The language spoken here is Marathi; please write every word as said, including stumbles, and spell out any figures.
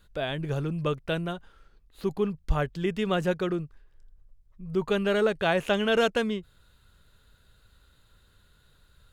पॅन्ट घालून बघताना चुकून फाटली ती माझ्याकडून. दुकानदाराला काय सांगणार आता मी?